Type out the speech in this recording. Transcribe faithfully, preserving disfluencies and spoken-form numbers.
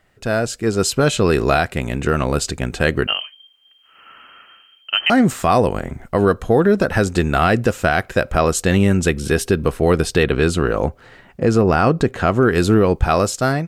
task is especially lacking in journalistic integrity. I'm following a reporter that has denied the fact that Palestinians existed before the State of Israel is allowed to cover Israel-Palestine